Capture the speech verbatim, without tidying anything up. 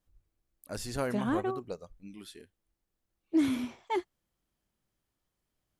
Así sabes más rápido Claro. tu plata, inclusive.